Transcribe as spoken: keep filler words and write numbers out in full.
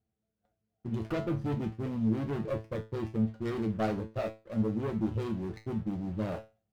The discrepancy between readers' expectations created by the text and the real behavior should be resolved.